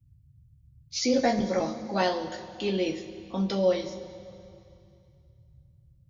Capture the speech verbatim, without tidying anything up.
Sir Benfro, gweld, gilydd, ond doedd.